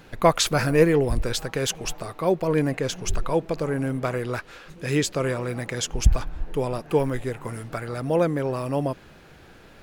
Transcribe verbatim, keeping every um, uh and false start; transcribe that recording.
Kaksi vähän eriluonteista keskustaa, kaupallinen keskusta Kauppatorin ympärillä ja historiallinen keskusta tuolla Tuomiokirkon ympärillä. Ja molemmilla on oma